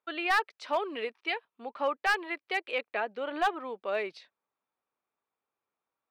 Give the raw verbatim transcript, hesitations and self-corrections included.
पुलियाक छौ नृत्य मुखौटा नृत्यक एकटा दुर्लभ रूप अछि।